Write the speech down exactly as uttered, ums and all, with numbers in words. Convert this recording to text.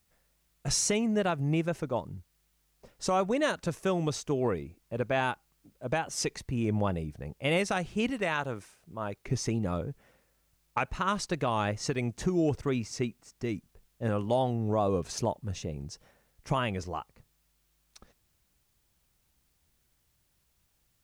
A scene that I've never forgotten. So I went out to film a story at about about six p.m. one evening, and as I headed out of my casino, I passed a guy sitting two or three seats deep in a long row of slot machines, trying his luck.